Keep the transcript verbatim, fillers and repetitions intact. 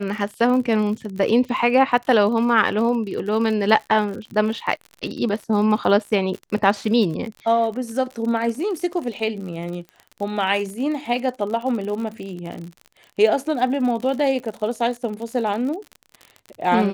أنا حاساهم كانوا مصدقين في حاجة حتى لو هم عقلهم بيقول لهم ان لا، مش ده مش حقيقي، بس هم خلاص يعني متعشمين يعني. اه بالظبط، هم عايزين يمسكوا في الحلم يعني، هم عايزين حاجة تطلعهم من اللي هم فيه يعني. هي اصلا قبل الموضوع ده هي كانت خلاص عايزة تنفصل عنه، عن